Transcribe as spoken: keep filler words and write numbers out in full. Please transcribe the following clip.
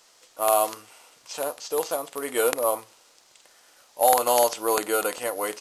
Um, still sounds pretty good. Um, all in all, it's really good. I can't wait